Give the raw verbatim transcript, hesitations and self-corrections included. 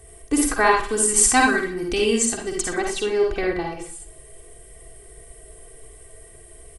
This craft was discovered in the days of the terrestrial paradise.